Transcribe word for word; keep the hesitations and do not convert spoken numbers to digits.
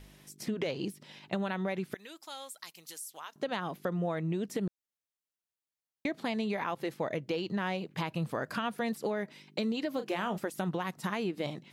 two days. And when I'm ready for new clothes, I can just swap them out for more new to me. You're planning your outfit for a date night, packing for a conference, or in need of a gown for some black tie event.